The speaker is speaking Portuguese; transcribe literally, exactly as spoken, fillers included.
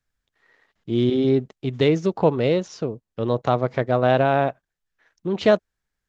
E, e desde o começo eu notava que a galera não tinha